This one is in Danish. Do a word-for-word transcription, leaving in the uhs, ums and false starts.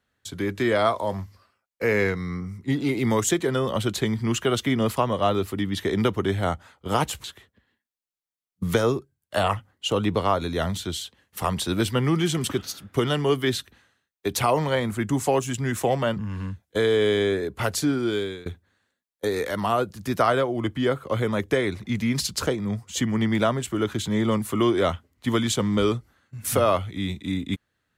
til det, det er om, øhm, I, I må sætte jer ned og så tænke, nu skal der ske noget fremadrettet, fordi vi skal ændre på det her ret. Hvad er så Liberal Alliances fremtid? Hvis man nu ligesom skal på en eller anden måde viske tavlen ren, fordi du er forholdsvis ny formand, mm-hmm. øh, partiet øh, er meget, det er dig der, Ole Birk og Henrik Dahl, i de eneste tre nu. Simon Emil Ammitzbøll og Christian Egelund forlod jer. De var ligesom med mm-hmm. før i, i, i